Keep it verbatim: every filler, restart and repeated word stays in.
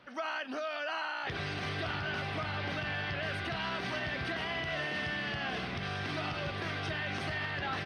Riding Hood, I got a problem and it's complicated. Going through changes and I